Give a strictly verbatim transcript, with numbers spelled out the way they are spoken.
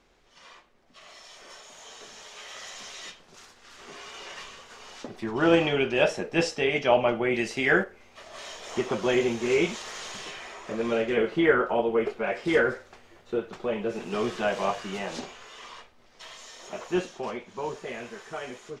If you're really new to this, at this stage all my weight is here. Get the blade engaged, and then when I get out here, all the weight's back here so that the plane doesn't nosedive off the end. At this point, both hands are kind of pushing